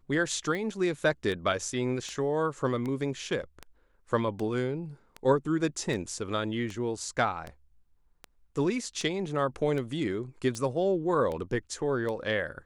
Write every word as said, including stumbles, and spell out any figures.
We are strangely affected by seeing the shore from a moving ship, from a balloon, or through the tints of an unusual sky. The least change in our point of view gives the whole world a pictorial air.